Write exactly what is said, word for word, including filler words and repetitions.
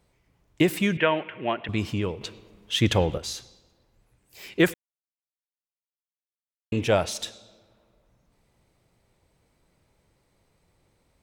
If you don't want to be healed, she told us, if just,